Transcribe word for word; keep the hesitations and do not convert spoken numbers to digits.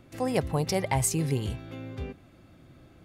fully appointed S U V.